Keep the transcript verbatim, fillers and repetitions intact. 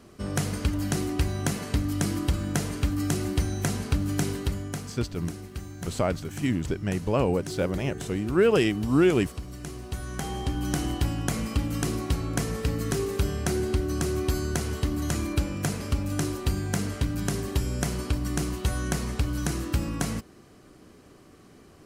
System besides the fuse that may blow at seven amps. So you really, really